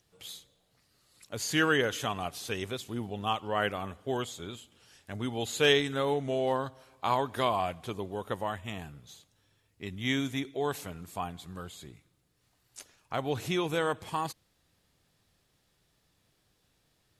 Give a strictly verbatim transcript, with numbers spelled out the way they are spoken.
Assyria shall not save us. We will not ride on horses, and we will say no more, our God, to the work of our hands. In you the orphan finds mercy. I will heal their apostasy.